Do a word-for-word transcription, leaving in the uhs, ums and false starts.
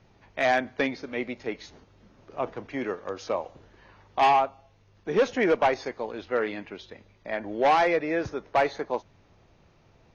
and things that maybe takes a computer or so. Uh, the history of the bicycle is very interesting, and why it is that bicycles